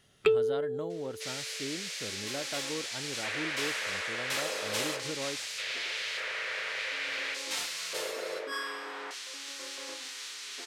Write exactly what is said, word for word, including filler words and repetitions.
दोन हजार णव वर्सा सेन शर्मिला टागोर आनी राहुल बोस हांचे वांगडा अनिरुद्ध रॉय